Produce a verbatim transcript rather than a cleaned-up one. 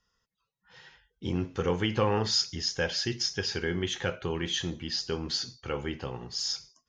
In Providence ist der Sitz des römisch-katholischen Bistums Providence.